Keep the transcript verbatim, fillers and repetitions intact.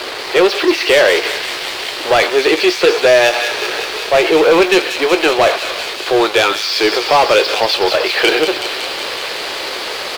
it was pretty scary. Like, if you slip there, like, it, it wouldn't have, you wouldn't have, like, fallen down super far, but it's possible that you could have.